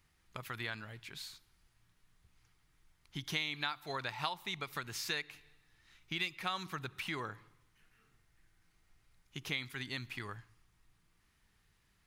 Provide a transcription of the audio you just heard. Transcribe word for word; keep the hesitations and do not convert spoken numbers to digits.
but for the unrighteous. He came not for the healthy, but for the sick. He didn't come for the pure. He came for the impure.